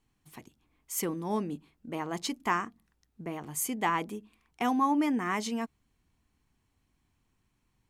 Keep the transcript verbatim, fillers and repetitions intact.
Seu nome, Bela Città, Bela Cidade, é uma homenagem a